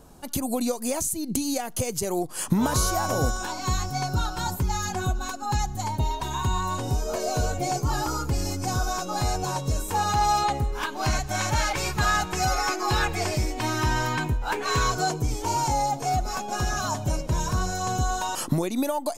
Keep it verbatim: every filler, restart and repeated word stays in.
Kirugurio gia C D ya Kenjeru Maciaro mweri mirongo